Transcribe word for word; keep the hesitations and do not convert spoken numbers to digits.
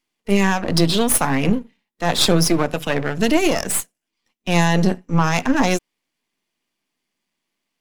they have a digital sign that shows you what the flavor of the day is. And my eyes